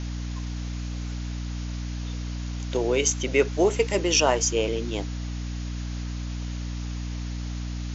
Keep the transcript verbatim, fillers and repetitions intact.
То есть тебе пофиг, обижаюсь я или нет?